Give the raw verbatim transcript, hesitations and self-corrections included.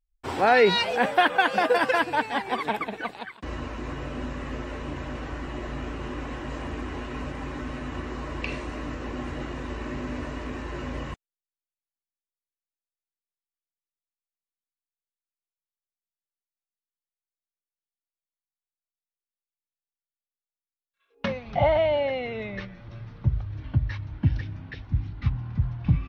Bye. Hey.